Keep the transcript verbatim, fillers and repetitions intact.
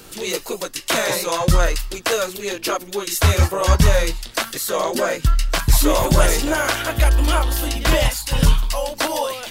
We equipped with the cane. It's our way. We thugs, we'll drop you where you stand for all day. It's our way. It's our way. I got them hoppers for you bastard. Oh boy.